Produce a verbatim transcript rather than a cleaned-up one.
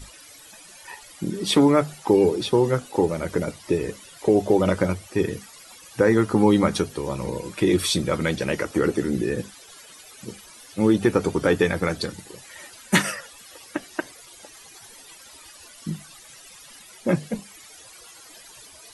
小学校、小学校がなくなって、高校がなくなって、大学も今ちょっとあの、経営不振で危ないんじゃないかって言われてるんで、置いてたとこ大体なくなっちゃうんで。